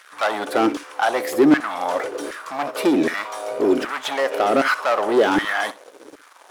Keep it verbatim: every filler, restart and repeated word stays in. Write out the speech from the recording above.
Tayutan Alex de Menor, Montile, Udrujle Tarach Tarwiayay.